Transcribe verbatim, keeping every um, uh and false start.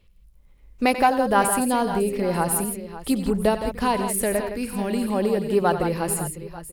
ਮੈਂ ਕੱਲ੍ਹ ਉਦਾਸੀ ਨਾਲ ਦੇਖ ਰਿਹਾ ਸੀ ਕਿ ਬੁੱਢਾ ਭਿਖਾਰੀ ਸੜਕ 'ਤੇ ਹੌਲੀ-ਹੌਲੀ ਅੱਗੇ ਵਧ ਰਿਹਾ ਸੀ।